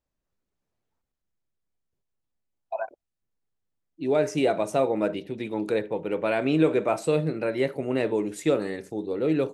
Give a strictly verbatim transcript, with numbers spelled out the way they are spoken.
Igual sí, ha pasado con Batistuta y con Crespo, pero para mí lo que pasó es, en realidad es como una evolución en el fútbol. Hoy los